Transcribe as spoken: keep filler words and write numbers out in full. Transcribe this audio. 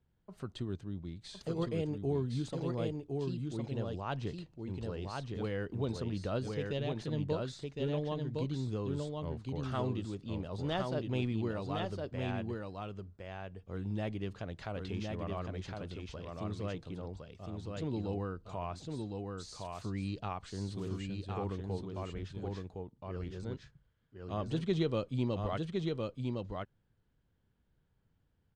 for two or three weeks, or, two and, or, or use something or, like and, or keep, use something like logic, keep, where you can have logic, where when somebody does take that action in books, take that they're no longer getting those, they're no longer getting hounded with emails, and that's maybe where a lot of the bad, where a lot of the bad or negative kind of connotation around automation comes into play. Things like you know, things like some of the lower costs, some of the lower cost free options with quote unquote automation, quote unquote automation isn't. Just because you have an email broadcast, just because you have an email broadcast.